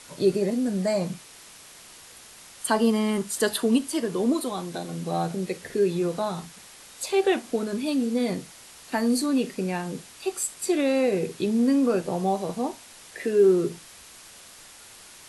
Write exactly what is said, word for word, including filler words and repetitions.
얘기를 했는데 자기는 진짜 종이책을 너무 좋아한다는 거야. 근데 그 이유가 책을 보는 행위는 단순히 그냥 텍스트를 읽는 걸 넘어서서 그